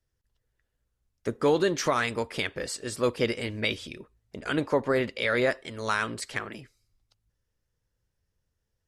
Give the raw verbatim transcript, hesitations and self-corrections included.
The Golden Triangle campus is located in Mayhew, an unincorporated area in Lowndes County.